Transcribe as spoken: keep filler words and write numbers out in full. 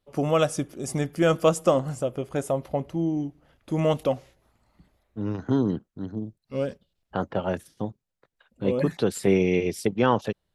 Pour moi, là, c'est- ce n'est plus un passe-temps. C'est à peu près, ça me prend tout, tout mon temps. Mhm, mhm. Ouais, Intéressant. ouais. Écoute, c'est c'est bien en fait.